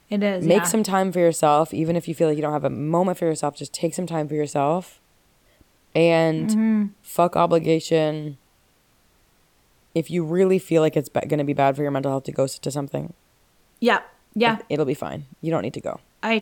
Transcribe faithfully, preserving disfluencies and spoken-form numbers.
It is. Make yeah. some time for yourself, even if you feel like you don't have a moment for yourself. Just take some time for yourself, and mm-hmm. fuck obligation. If you really feel like it's be- going to be bad for your mental health to go to something, yeah, yeah, it, it'll be fine. You don't need to go. I